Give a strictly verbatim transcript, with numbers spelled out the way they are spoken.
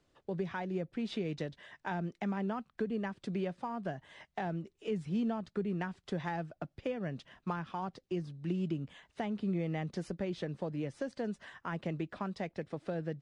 will be highly appreciated. Um, am I not good enough to be a father? Um, is he not good enough to have a parent? My heart is bleeding. Thanking you in anticipation for the assistance. I can be contacted for further